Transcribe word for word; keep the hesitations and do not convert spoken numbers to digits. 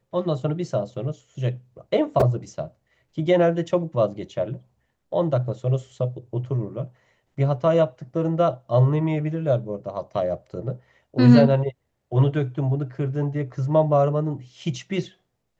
Ondan sonra bir saat sonra susacak. En fazla bir saat. Ki genelde çabuk vazgeçerler. on dakika sonra susap otururlar. Bir hata yaptıklarında anlamayabilirler bu arada hata yaptığını. Hı O yüzden hı. hani onu döktün, bunu kırdın diye kızman bağırmanın hiçbir